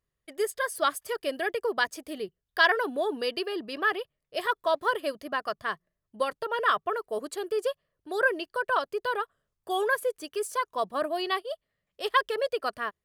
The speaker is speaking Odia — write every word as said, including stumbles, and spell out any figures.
ନିର୍ଦ୍ଦିଷ୍ଟ ସ୍ୱାସ୍ଥ୍ୟ କେନ୍ଦ୍ରଟିକୁ ବାଛିଥିଲି କାରଣ ମୋ ମେଡ଼ିୱେଲ୍ ବୀମାରେ ଏହା କଭର୍ ହେଉଥିବା କଥା। ବର୍ତ୍ତମାନ ଆପଣ କହୁଛନ୍ତି ଯେ ମୋର ନିକଟ ଅତୀତର କୌଣସି ଚିକିତ୍ସା କଭର୍ ହୋଇନାହିଁ? ଏହା କେମିତି କଥା!